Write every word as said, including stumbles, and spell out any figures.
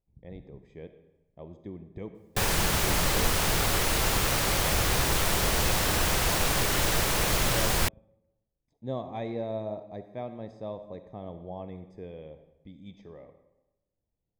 Any dope shit. I was doing dope. No, I uh, I found myself like kind of wanting to be Ichiro.